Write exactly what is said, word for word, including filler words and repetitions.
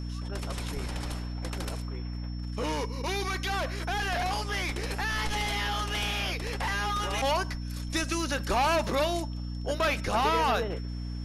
Let's upgrade. Let's upgrade. Oh, oh my god! Adam, help me! Adam, help me! Help me! Fuck! This dude's a god, bro! Oh my god!